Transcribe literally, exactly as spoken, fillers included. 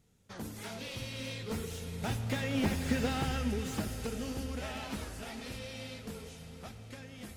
Amigos, a quem é que damos a ternura?